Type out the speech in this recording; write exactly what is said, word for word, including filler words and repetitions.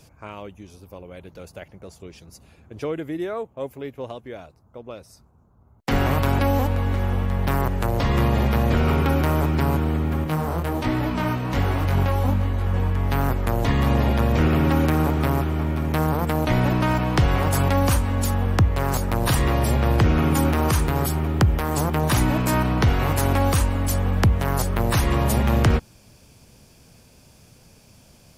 how users evaluated those technical solutions. Enjoy the video. Hopefully it will help you out. God bless.